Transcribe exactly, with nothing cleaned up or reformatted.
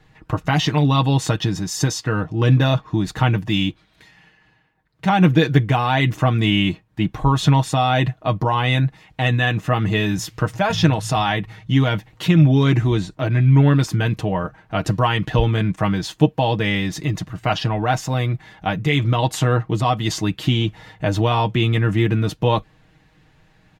professional level, such as his sister Linda, who is kind of the kind of the, the guide from the the personal side of Brian. And then from his professional side, you have Kim Wood, who is an enormous mentor uh, to Brian Pillman from his football days into professional wrestling. Uh, Dave Meltzer was obviously key as well, being interviewed in this book.